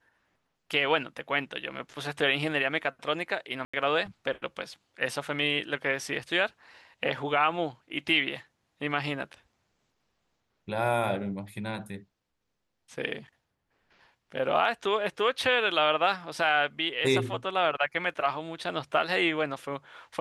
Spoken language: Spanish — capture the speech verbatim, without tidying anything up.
Que bueno, te cuento, yo me puse a estudiar ingeniería mecatrónica y no me gradué, pero pues eso fue mi, lo que decidí estudiar. Eh, jugaba Mu y Tibia, imagínate. Claro, imagínate. Sí, pero ah, estuvo, estuvo chévere, la verdad. O sea, vi esa Sí, foto, la verdad que me trajo mucha nostalgia y bueno, fue, fue